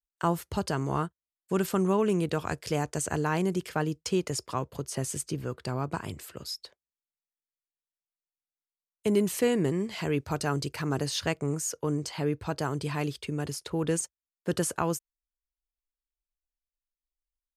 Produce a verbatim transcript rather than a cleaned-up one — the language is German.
Auf Pottermore wurde von Rowling jedoch erklärt, dass alleine die Qualität des Brauprozesses die Wirkdauer beeinflusst. In den Filmen Harry Potter und die Kammer des Schreckens und Harry Potter und die Heiligtümer des Todes wird das Aus